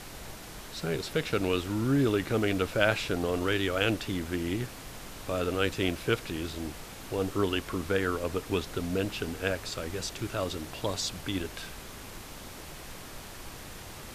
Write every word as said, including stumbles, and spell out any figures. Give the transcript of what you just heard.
Science fiction was really coming into fashion on radio and T V by the nineteen fifties, and one early purveyor of it was Dimension X. I guess two thousand plus beat it.